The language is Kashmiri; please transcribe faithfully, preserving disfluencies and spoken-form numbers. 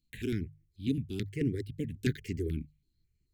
کھران یِم باقین وتہِ پٮ۪ٹھ دکہٕ تہِ دِوان